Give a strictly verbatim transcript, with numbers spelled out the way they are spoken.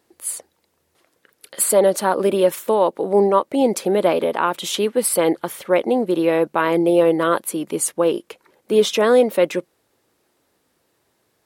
Senator Lydia Thorpe will not be intimidated after she was sent a threatening video by a neo-Nazi this week. The Australian Federal